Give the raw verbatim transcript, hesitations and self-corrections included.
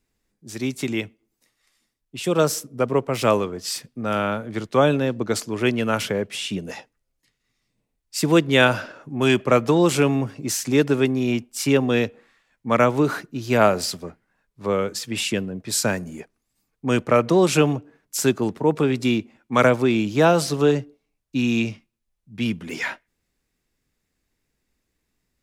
зрители, еще раз добро пожаловать на виртуальное богослужение нашей общины. Сегодня мы продолжим исследование темы моровых язв в Священном Писании. Мы продолжим цикл проповедей «Моровые язвы и Библия».